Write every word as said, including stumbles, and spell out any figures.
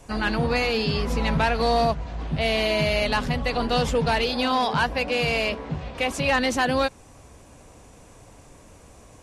Una nube y sin embargo eh, la gente con todo su cariño hace que, que sigan esa nube.